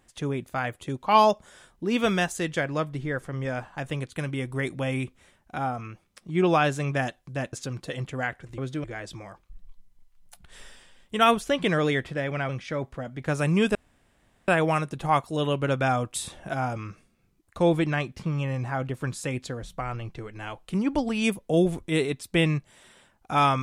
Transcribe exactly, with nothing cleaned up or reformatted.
two eight five two. Call, leave a message. I'd love to hear from you. I think it's going to be a great way um, utilizing that, that system to interact with you. I was doing you guys more. You know, I was thinking earlier today when I was in show prep, because I knew that I wanted to talk a little bit about um, COVID nineteen and how different states are responding to it now. Can you believe over it's been um,